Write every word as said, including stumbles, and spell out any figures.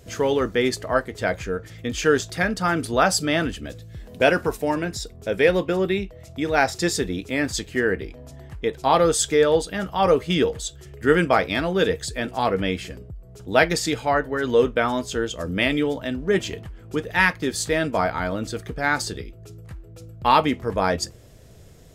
controller-based architecture ensures ten times less management, better performance, availability, elasticity, and security. It auto-scales and auto-heals, driven by analytics and automation. Legacy hardware load balancers are manual and rigid, with active standby islands of capacity. Obby provides